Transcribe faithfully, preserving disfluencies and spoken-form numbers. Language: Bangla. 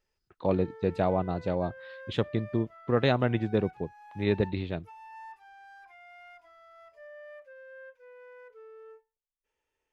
কলেজে যাওয়া না যাওয়া এসব কিন্তু পুরোটাই আমরা নিজেদের উপর, নিজেদের ডিসিশন।